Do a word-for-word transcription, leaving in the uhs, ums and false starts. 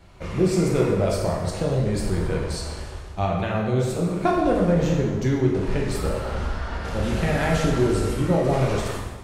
This is the, the best part, is killing these three pigs. Uh, now, there's a couple different things you can do with the pigs, though. What you can't actually do is, if you don't want to just